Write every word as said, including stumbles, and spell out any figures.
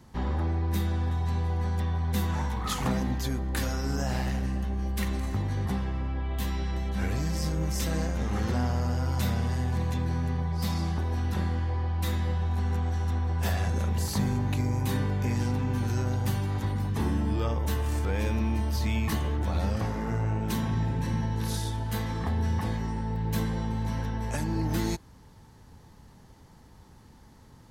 Trying to collect reasons and lies, and I'm sinking in the pool of empty words. And we